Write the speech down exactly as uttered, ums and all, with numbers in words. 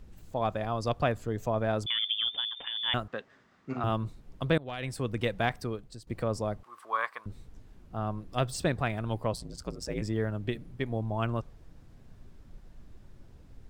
five hours. I played through five hours, but um, I've been waiting sort of to get back to it just because like with work and um, I've just been playing Animal Crossing just because it's easier and a bit bit more mindless.